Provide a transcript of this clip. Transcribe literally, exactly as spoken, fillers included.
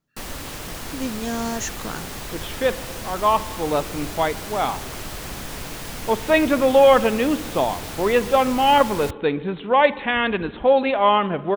Which fits our gospel lesson quite well. Oh, sing to the Lord a new song, for he has done marvelous things. His right hand and his holy arm have worked